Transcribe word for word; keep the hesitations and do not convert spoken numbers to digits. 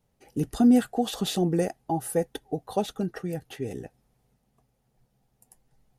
Les premières courses ressemblaient en fait au cross-country actuel.